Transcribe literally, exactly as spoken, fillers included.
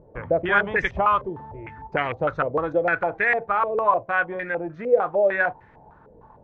Da quante... Ciao a tutti. Ciao, ciao, ciao. Buona giornata a te, Paolo, a Fabio in regia, a voi a